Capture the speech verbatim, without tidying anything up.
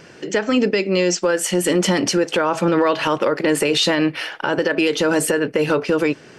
Definitely the big news was his intent to withdraw from the World Health Organization. Uh, the W H O has said that they hope he'll re-